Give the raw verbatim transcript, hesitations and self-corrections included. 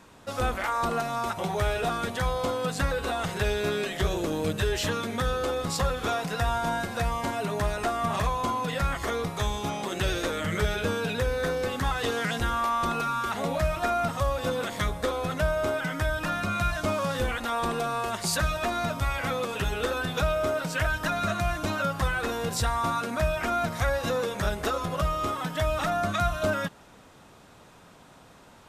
بفعاله ولا جوز له للجود شم صفة الأنذال ولا هو يحق نعمل اللي ما يعناله ولا هو يحق نعمل اللي ما يعناله سلام عول الانفاس عدل انقطع الارسال معك حيث من تبراجه